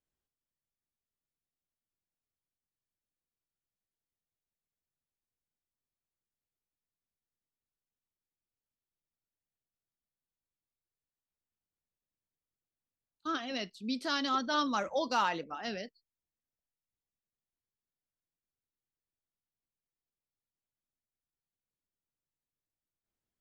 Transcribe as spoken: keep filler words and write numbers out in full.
Ha evet, bir tane adam var o galiba, evet.